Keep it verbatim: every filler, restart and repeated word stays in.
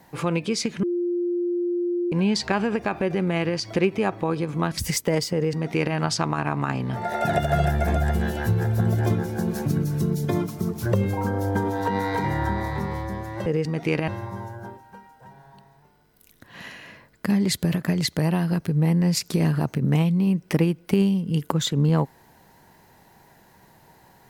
Φωνική συχνότητα κάθε δεκαπέντε μέρες, τρίτη απόγευμα στις τέσσερις με τη Ρένα Σαμαρά Μάινα. Με τη Ρένα. Καλησπέρα, καλησπέρα αγαπημένες και αγαπημένοι. Τρίτη, είκοσι μία